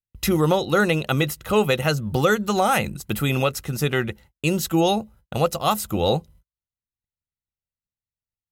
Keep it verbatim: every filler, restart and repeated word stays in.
to remote learning amidst COVID has blurred the lines between what's considered in school and what's off school.